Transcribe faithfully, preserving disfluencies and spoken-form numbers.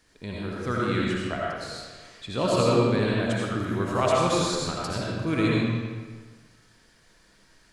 in her thirty years of practice. She's also been an expert reviewer for osmosis content, including